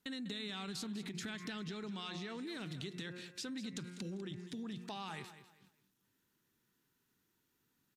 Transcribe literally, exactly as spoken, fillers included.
In and day out, if somebody could track down Joe DiMaggio, and you don't have to get there, if somebody get to forty, forty-five,